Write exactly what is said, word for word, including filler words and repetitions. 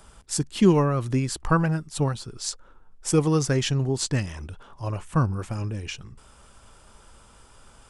Secure of these permanent sources, civilization will stand on a firmer foundation.